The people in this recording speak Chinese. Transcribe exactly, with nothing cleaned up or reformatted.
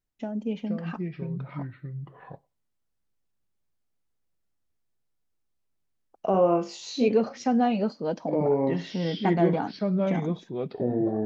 张健身张卡，健身卡，健身卡，呃，是一个相当于一一个合同吧，就呃，是是一个大概两相当于一个这样子。合同吧。